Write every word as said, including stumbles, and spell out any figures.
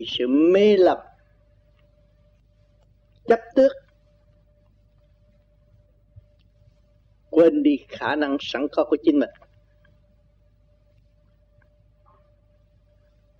sự mê lập, chấp tước, quên đi khả năng sẵn có của chính mình.